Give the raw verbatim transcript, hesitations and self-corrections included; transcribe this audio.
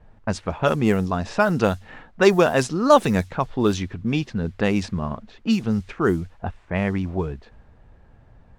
As for Hermia and Lysander, they were as loving a couple as you could meet in a day's march, even through a fairy wood.